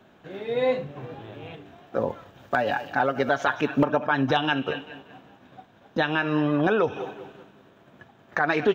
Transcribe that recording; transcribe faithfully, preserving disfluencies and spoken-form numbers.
Tuh, Pak ya, kalau kita sakit berkepanjangan tuh, jangan ngeluh. Karena itu